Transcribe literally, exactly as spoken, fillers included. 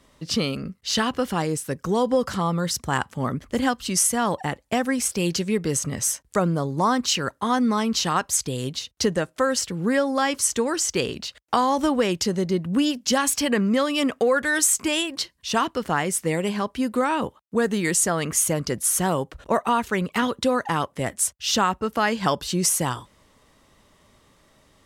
Ching. Shopify is the global commerce platform that helps you sell at every stage of your business. From the launch your online shop stage to the first real-life store stage, all the way to the did we just hit a million orders stage. Shopify's there to help you grow. Whether you're selling scented soap or offering outdoor outfits, Shopify helps you sell.